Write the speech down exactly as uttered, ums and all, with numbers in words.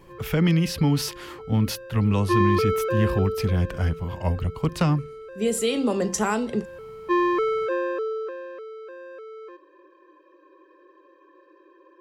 Feminismus. Und darum lassen wir uns jetzt diese kurze Rede einfach auch gerade kurz an. Wir sehen momentan im